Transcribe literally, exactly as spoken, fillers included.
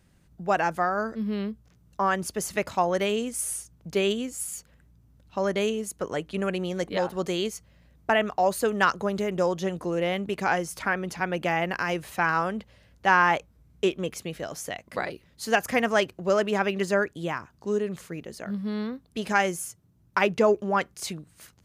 whatever mm-hmm. on specific holidays, days, holidays, but like, you know what I mean? Like yeah. multiple days. But I'm also not going to indulge in gluten because time and time again, I've found that it makes me feel sick. Right. So that's kind of like, will I be having dessert? Yeah. Gluten-free dessert. Mm-hmm. Because I don't want to f-